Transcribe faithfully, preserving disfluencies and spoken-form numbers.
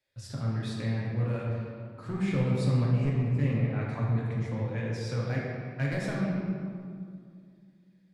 us to understand what a crucial, somewhat hidden thing uh, cognitive control is. So I, I guess I'm